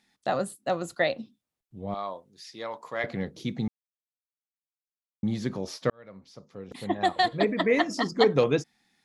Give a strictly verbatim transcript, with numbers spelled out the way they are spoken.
that was, that was great. Wow. The Seattle Kraken are keeping musical stardom for, for now. maybe, maybe this is good though. This